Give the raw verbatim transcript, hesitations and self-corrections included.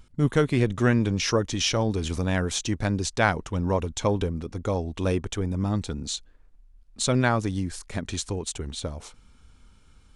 Mukoki had grinned and shrugged his shoulders with an air of stupendous doubt when Rod had told him that the gold lay between the mountains, so now the youth kept his thoughts to himself.